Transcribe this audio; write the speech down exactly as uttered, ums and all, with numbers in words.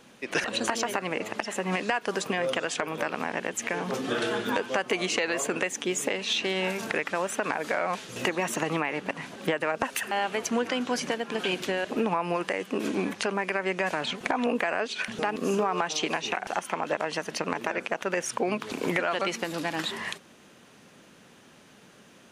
Așa s-a nimerit, așa s-a nimerit. Da, totuși nu e chiar așa multă lume, vedeți că toate ghișele sunt deschise și cred că o să meargă. Trebuia să venim mai repede, e adevărat. Aveți multe impozite de plătit? Nu am multe, cel mai grav e garajul. Am un garaj, dar nu am mașină și asta mă deranjează cel mai tare, că e atât de scump. Plătiți pentru garaj?